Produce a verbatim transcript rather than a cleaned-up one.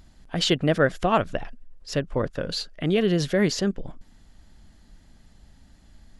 "I should never have thought of that," said Porthos, "and yet it is very simple."